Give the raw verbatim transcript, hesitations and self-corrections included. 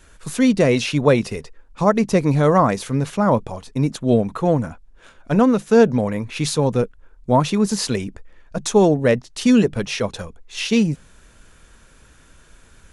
For three days she waited, hardly taking her eyes from the flower pot in its warm corner, and on the third morning she saw that, while she was asleep, a tall red tulip had shot up, sheathed